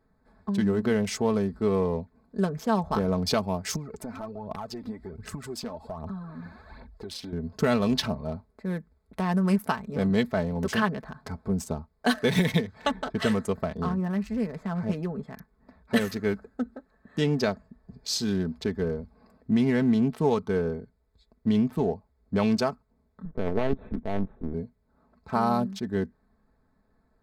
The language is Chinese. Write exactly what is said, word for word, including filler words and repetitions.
就有一个人说了一个冷笑话，对，冷笑话，说在韩国 R J 这个说说笑话，嗯，就是突然冷场了，就是大家都没反应，对，没反应，我们都看着他，卡pun萨，对，就这么做反应啊，原来是这个，下回可以用一下。还有这个电影奖是这个名人名作的名作명작的歪曲单词，它这个